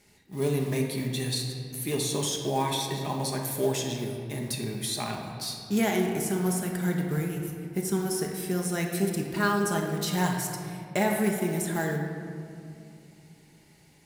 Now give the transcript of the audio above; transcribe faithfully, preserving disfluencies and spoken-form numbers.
really make you just feel so squashed. It almost like forces you into silence. Yeah, and it's almost like hard to breathe. It's almost, it feels like fifty pounds on your chest. Everything is harder.